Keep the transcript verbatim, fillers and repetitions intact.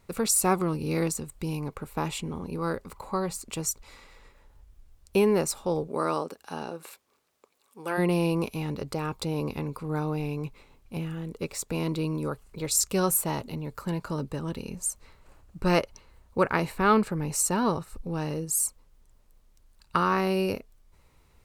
the first several years of being a professional, you are, of course, just in this whole world of learning and adapting and growing and expanding your, your skill set and your clinical abilities. But what I found for myself was I